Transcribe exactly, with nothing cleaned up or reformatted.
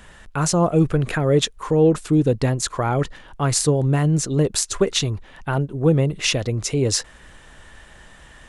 As our open carriage crawled through the dense crowd, I saw men's lips twitching and women shedding tears.